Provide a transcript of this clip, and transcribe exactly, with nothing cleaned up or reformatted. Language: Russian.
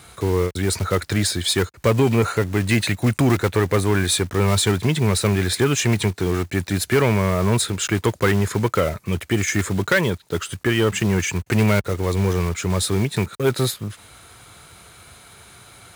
известных актрис и всех подобных как бы деятелей культуры, которые позволили себе проанонсировать митинг. На самом деле, следующий митинг, уже перед тридцать первым, анонсы шли только по линии ФБК. Но теперь еще и ФБК нет, так что теперь я вообще не очень понимаю, как возможен вообще массовый митинг. Это...